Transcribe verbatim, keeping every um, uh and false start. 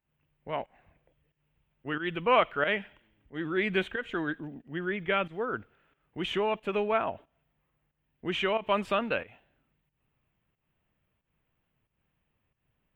Well, we read the book, right? We read the scripture. We, we read God's word. We show up to the well. We show up on Sunday.